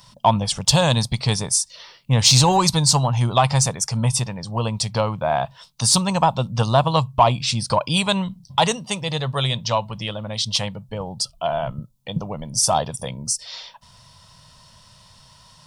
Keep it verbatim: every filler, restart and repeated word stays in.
on this return is because it's, you know, she's always been someone who, like I said, is committed and is willing to go there. There's something about the, the level of bite she's got. Even, I didn't think they did a brilliant job with the Elimination Chamber build um, in the women's side of things.